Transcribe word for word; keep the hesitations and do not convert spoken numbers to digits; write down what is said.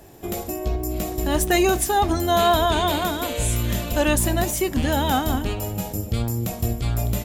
остается в нас раз и навсегда.